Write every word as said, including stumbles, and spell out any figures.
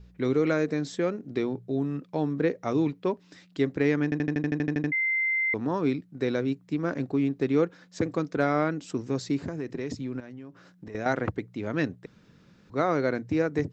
logró la detención de un hombre adulto quien previamente móvil de la víctima, en cuyo interior se encontraban sus dos hijas de tres y un año de edad respectivamente. El juzgado de garantía de